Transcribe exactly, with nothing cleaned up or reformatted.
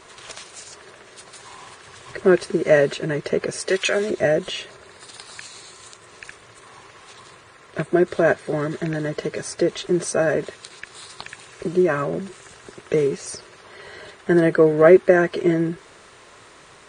come out to the edge, and I take a stitch on the edge of my platform, and then I take a stitch inside the owl base, and then I go right back in